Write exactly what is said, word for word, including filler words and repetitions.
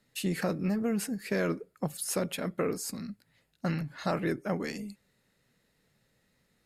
She had never heard of such a person, and hurried away.